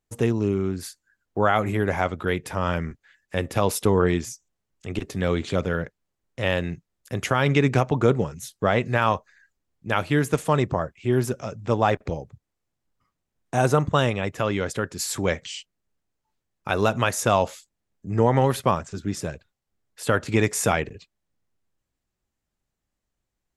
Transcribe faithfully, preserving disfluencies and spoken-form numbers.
they lose. We're out here to have a great time and tell stories and get to know each other and and try and get a couple good ones. Right now, now here's the funny part. Here's uh, the light bulb. As I'm playing, I tell you, I start to switch. I let myself, normal response, as we said, start to get excited.